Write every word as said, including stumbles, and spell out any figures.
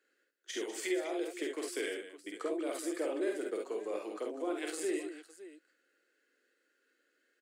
כשהופיע א' ככוסה, במקום להחזיק ארנבת בכובע, הוא כמובן החזיק